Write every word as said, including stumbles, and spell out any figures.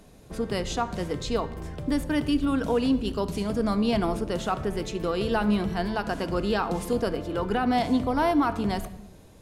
o sută șaptezeci și opt. Despre titlul olimpic obținut în o mie nouă sute șaptezeci și doi la München, la categoria o sută de kilograme, Nicolae Martinez